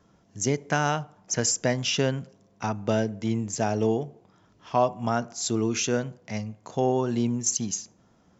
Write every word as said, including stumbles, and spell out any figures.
Zeta Suspension Albendazole Hartman's Solution and Colimix